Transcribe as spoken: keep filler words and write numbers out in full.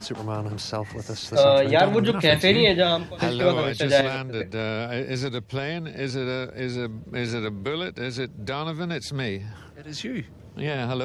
Superman himself with us. Uh, यार वो जो कैफे नहीं है जहाँ हम Hello, I just landed. Uh, is it a plane? Is it a is a is it a bullet? Is it Donovan? It's me. It is you. Yeah, hello.